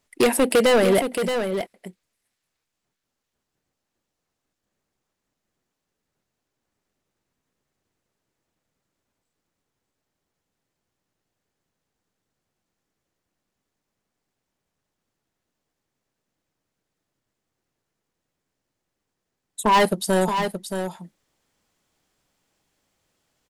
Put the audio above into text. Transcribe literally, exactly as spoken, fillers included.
ينفع كده ولا لأ؟ كده ولا لأ؟ مش عارفة مش بصراحة. عارفة بصراحة.